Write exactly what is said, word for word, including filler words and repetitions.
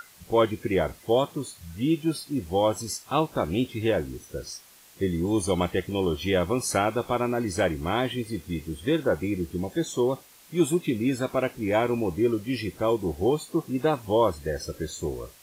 Pode criar fotos, vídeos e vozes altamente realistas. Ele usa uma tecnologia avançada para analisar imagens e vídeos verdadeiros de uma pessoa e os utiliza para criar um modelo digital do rosto e da voz dessa pessoa.